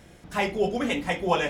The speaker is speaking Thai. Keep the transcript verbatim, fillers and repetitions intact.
ใครกลัวกูไม่เห็นใครกลัวเลย